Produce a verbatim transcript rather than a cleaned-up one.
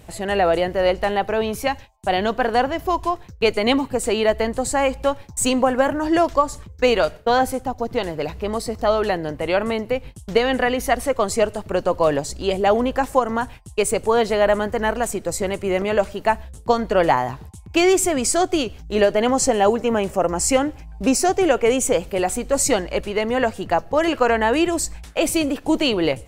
a la variante Delta en la provincia, para no perder de foco que tenemos que seguir atentos a esto sin volvernos locos, pero todas estas cuestiones de las que hemos estado hablando anteriormente deben realizarse con ciertos protocolos y es la única forma que se puede llegar a mantener la situación epidemiológica controlada. ¿Qué dice Bisotti? Y lo tenemos en la última información. Bisotti lo que dice es que la situación epidemiológica por el coronavirus es indiscutible.